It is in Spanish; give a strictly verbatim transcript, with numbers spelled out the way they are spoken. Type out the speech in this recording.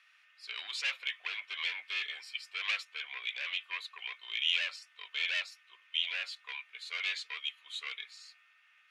Se usa frecuentemente en sistemas termodinámicos como tuberías, toberas, turbinas, compresores o difusores.